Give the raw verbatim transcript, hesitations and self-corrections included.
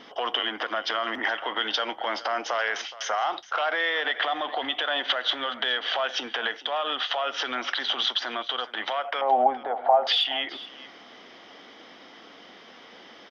Portul Internațional Mihail Cogălnicianu Constanța S A, care reclamă comiterea infracțiunilor de fals intelectual, fals în înscrisul sub semnătură privată, uz de fals și